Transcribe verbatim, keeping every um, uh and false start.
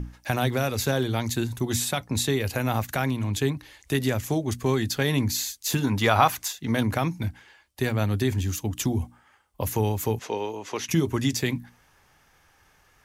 Han har ikke været der særlig lang tid. Du kan sagtens se, at han har haft gang i nogle ting. Det, de har fokus på i træningstiden, de har haft imellem kampene, det har været noget defensiv struktur. Og få, få, få, få styr på de ting.